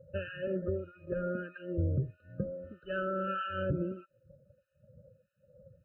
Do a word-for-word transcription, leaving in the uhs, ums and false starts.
गुरु जान ज्ञानी